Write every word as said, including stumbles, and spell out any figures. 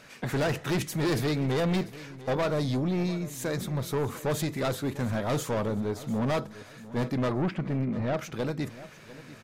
Vielleicht trifft es mir deswegen mehr mit, aber der Juli ist, sagen wir so, vorsichtig ausgedrückt ein herausforderndes Monat, während im August und im Herbst relativ